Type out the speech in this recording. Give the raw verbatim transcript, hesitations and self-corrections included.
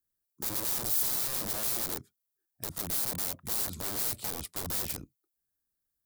They were unfair and naive, and forgot about God's miraculous provision.